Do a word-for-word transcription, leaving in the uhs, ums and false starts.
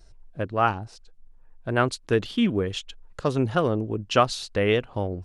at last, announced that he wished Cousin Helen would just stay at home.